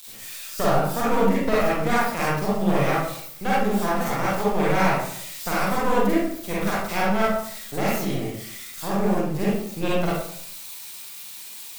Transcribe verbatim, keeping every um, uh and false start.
สองพัดลมที่เปิดอนุญาตการชกมวยครับนั่นคือเขาไม่สามารถชกมวยได้สามพัดลมยึดเข็มขัดแชมป์ครับและสี่เขาโดนยึดเงิน